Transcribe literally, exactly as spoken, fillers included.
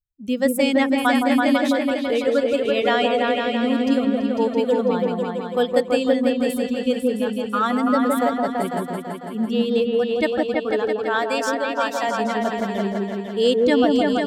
ദിവസേന പന്ത്രണ്ട് ലക്ഷത്തി എഴുപത്തി ഏഴായിരത്തി അഞ്ഞൂറ്റി ഒന്ന് കോപ്പികളുമായി കൊൽക്കത്തയിൽ നിന്ന് പ്രസിദ്ധീകരിക്കുന്ന ആനന്ദ ബസാർ പത്രിക ഇന്ത്യയിലെ ഒറ്റപ്പതിപ്പുള്ള പ്രാദേശിക ഭാഷാ ദിനപത്രങ്ങളിൽ ഏറ്റവും